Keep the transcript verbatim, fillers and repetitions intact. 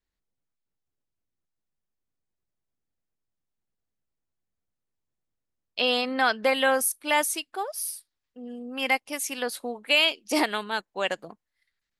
Eh, no, de los clásicos, mm, mira que si los jugué, ya no me acuerdo.